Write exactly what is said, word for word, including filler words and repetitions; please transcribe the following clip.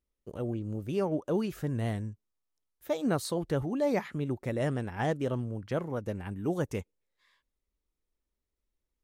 أو المذيع أو الفنان، فإن صوته لا يحمل كلاما عابرا مجردا عن لغته،